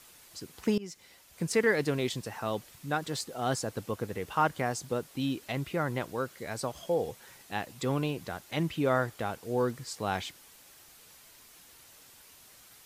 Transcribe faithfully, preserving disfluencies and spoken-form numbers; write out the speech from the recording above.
So please consider a donation to help not just us at the Book of the Day podcast, but the N P R network as a whole at donate dot n p r dot org slash